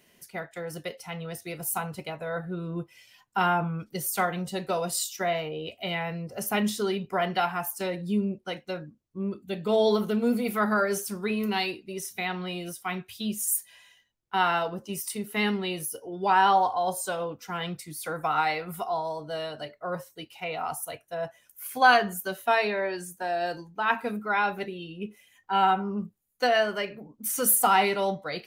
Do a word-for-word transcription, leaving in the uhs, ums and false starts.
character is a bit tenuous. We have a son together who um, is starting to go astray, and essentially Brenda has to, un like the the goal of the movie for her is to reunite these families, find peace uh, with these two families, while also trying to survive all the like earthly chaos, like the floods, the fires, the lack of gravity, um, the like societal break